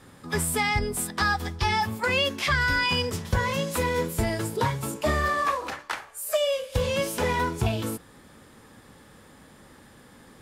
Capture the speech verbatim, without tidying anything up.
A sense of every kind. Fine senses, let's go. See, hear, smell, taste.